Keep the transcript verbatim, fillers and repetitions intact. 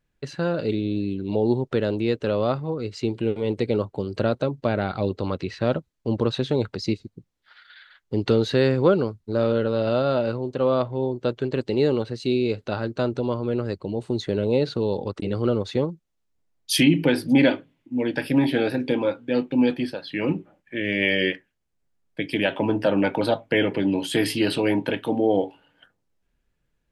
Esa, el modus operandi de trabajo es simplemente que nos contratan para automatizar un proceso en específico. Entonces, bueno, la verdad es un trabajo un tanto entretenido. No sé si estás al tanto más o menos de cómo funcionan eso o tienes una noción. Sí, pues mira, ahorita que mencionas el tema de automatización, eh, te quería comentar una cosa, pero pues no sé si eso entre como